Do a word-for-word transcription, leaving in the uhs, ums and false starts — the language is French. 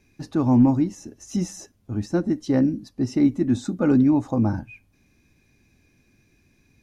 Restaurant Maurice, six rue Saint-Étienne, spécialité de soupe à l'oignon au fromage.